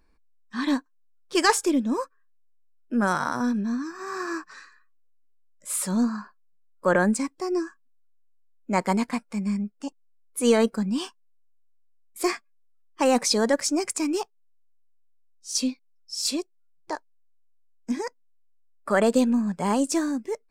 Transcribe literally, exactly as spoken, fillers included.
あら、怪我してるの？まあまあ。そう、転んじゃったの。泣かなかったなんて、強い子ね。さあ、早く消毒しなくちゃね。シュッ、シュッと。うん、これでもう大丈夫。